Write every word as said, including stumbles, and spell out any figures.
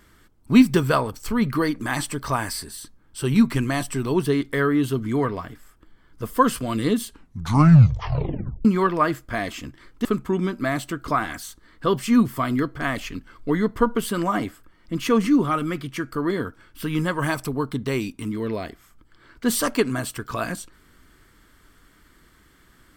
We've developed three great master classes so you can master those areas of your life. The first one is Dream Your Life Passion. This improvement master class helps you find your passion or your purpose in life and shows you how to make it your career so you never have to work a day in your life. The second master class